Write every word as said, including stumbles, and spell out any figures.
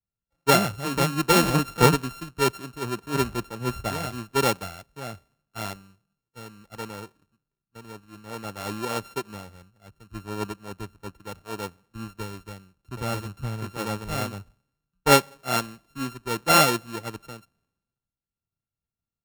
Yeah, and then you don't want to see pitch into his inputs on his side. Yeah. He's good at that. Yeah. Um, and I don't know, many of you know Naval. You all should know him. I think he's a little bit more difficult to get hold of these days than twenty ten or twenty eleven. But um, he's a great guy if you have a chance